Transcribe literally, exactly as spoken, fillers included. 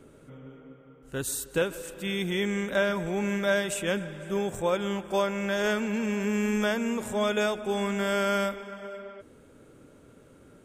فاستفتهم أهم أشد خلقا أم من خلقنا